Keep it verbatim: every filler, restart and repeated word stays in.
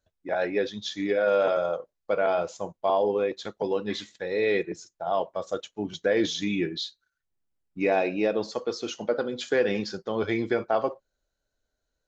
E aí a gente ia para São Paulo e tinha colônias de férias e tal, passar tipo uns dez dias. E aí eram só pessoas completamente diferentes. Então eu reinventava